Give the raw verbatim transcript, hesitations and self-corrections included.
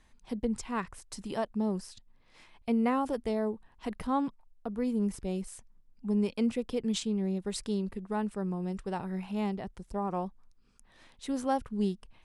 had been taxed to the utmost, and now that there had come a breathing space, when the intricate machinery of her scheme could run for a moment without her hand at the throttle, she was left weak